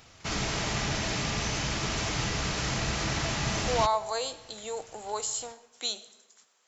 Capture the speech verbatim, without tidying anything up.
хуавей ю восемь пи